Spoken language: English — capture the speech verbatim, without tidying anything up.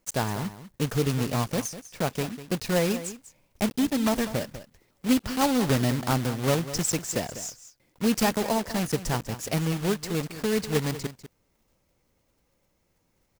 style, including the office, trucking, the trades, and even motherhood. We power women on the road to success. We tackle all kinds of topics, and we work to encourage women to